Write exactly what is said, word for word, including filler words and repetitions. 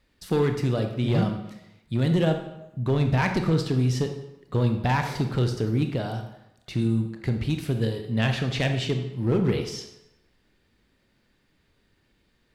Forward to like the, mm-hmm. um, you ended up going back to Costa Rica, going back to Costa Rica to compete for the national championship road race.